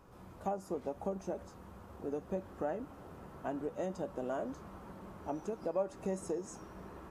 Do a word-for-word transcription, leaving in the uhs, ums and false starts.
cancelled the contract with OPEC Prime and re-entered the land. I'm talking about cases